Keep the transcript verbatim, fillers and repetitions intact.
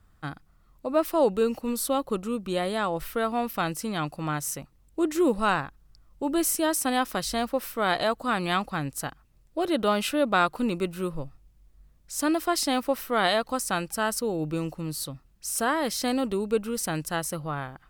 Obefa obenkum so akoduru biaye a ofre ho mfante nyankoma ase. Uduru ho a, ubesi asane afahyen foforo a ekwa anwan kwanta. Wode donhwere baako ne beduru ho. Sane fahyen foforo a ekwa santase wo obenkum so. Saa ehyen no de ubeduru santase ho a.